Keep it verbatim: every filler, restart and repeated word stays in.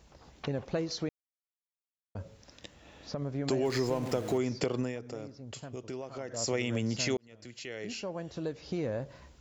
Тоже вам такой интернет, а ты лагать своими, ничего не отвечаешь.